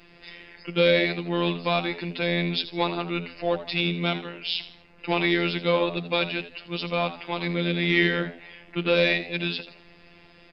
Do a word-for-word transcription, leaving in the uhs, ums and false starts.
Today, the world body contains one hundred fourteen members. Twenty years ago, the budget was about twenty million a year. Today, it is